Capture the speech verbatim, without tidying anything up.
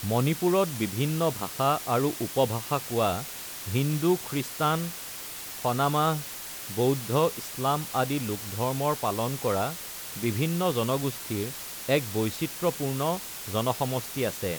মণিপুৰত বিভিন্ন ভাষা আৰু উপভাষা কোৱা হিন্দু, খ্ৰীষ্টান, সনামাহ, বৌদ্ধ, ইছলাম আদি লোকধৰ্মৰ পালন কৰা বিভিন্ন জনগোষ্ঠীৰ এক বৈচিত্ৰ্যপূৰ্ণ জনসমষ্টি আছে।